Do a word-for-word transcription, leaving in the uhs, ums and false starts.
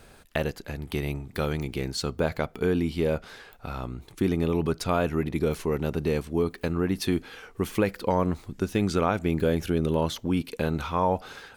at it and getting going again. So back up early here, um, feeling a little bit tired, ready to go for another day of work, and ready to reflect on the things that I've been going through in the last week and how